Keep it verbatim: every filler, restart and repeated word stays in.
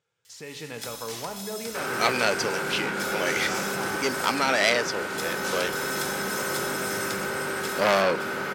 Has over one million I'm not telling shit. Like, I'm not an asshole, man, but uh